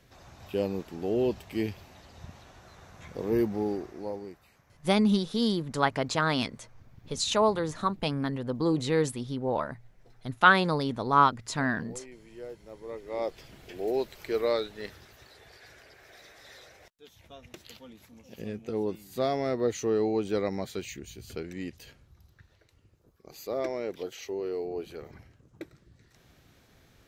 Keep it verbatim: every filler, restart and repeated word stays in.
Тянут лодки, рыбу ловить. Then he heaved like a giant, his shoulders humping under the blue jersey he wore. And finally the log turned. Это вот самое большое озеро Массачусетса. Вид на самое большое озеро.